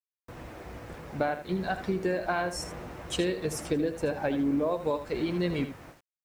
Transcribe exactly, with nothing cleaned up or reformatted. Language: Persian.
بر این عقیده است که اسکلت هیولا واقعی نمی بود.